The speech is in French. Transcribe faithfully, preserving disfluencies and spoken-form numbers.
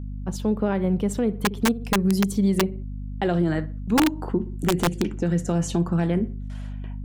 corallienne. Quelles sont les techniques que vous utilisez ? Alors, il y en a beaucoup de techniques de restauration corallienne.